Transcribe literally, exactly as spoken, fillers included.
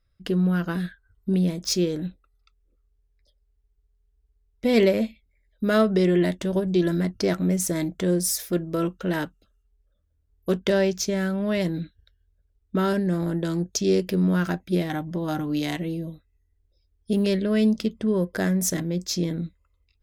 ki mwaka mia acel. Pele ma obedo latuk odilo matek me Santos Football Club oto i cinge angwen ma onongo dong tye ki mwaka pyera aboro wiye aryo. I nge lweny ki two kansa me cin.